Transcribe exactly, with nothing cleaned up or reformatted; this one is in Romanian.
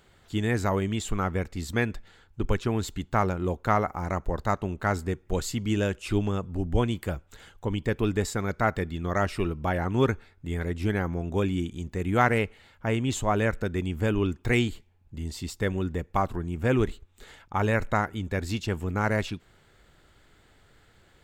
Chinezii au emis un avertisment după ce un spital local a raportat un caz de posibilă ciumă bubonică. Comitetul de Sănătate din orașul Baianur, din regiunea Mongoliei Interioare, a emis o alertă de nivelul trei din sistemul de patru niveluri. Alerta interzice vânarea și